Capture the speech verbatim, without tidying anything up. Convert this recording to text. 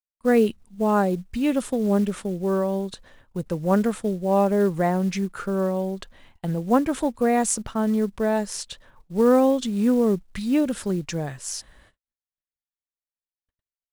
great, wide, beautiful, wonderful world, with the wonderful water round you curled, and the wonderful grass upon your breast, world, you are beautifully dressed.